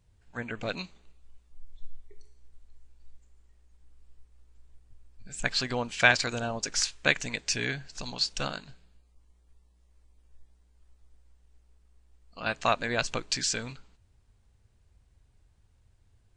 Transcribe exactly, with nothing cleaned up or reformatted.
render button. It's actually going faster than I was expecting it to. It's almost done. I thought maybe I spoke too soon.